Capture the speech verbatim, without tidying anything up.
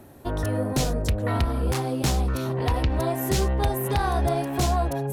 Make you want to cry, like my superstar, they fall.